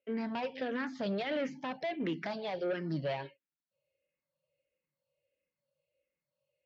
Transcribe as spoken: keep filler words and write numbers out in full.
Emaitza da seinaleztapen bikaina duen bidea.